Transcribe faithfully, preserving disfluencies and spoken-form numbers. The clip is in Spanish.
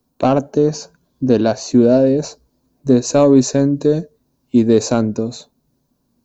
partes de las ciudades de São Vicente y de Santos.